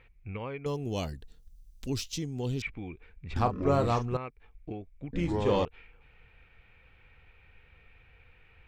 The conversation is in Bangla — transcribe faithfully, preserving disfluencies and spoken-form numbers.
নয় নং ওয়ার্ড, পশ্চিম মহেশপুর, ঝাপড়া, রামনাথ ও কুটিরচর